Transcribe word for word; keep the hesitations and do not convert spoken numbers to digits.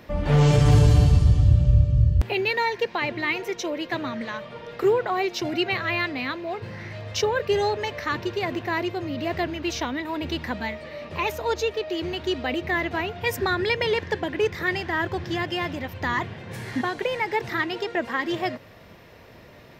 Indian oil की pipeline से चोरी का मामला, क्रूड ऑयल चोरी में आया नया मोड़। चोर गिरोह में खाकी के अधिकारी व मीडिया कर्मी भी शामिल होने की खबर। एसओजी की टीम ने की बड़ी कार्रवाई। इस मामले में लिप्त बगड़ी थानेदार को किया गया गिरफ्तार। बगड़ी नगर थाने के प्रभारी है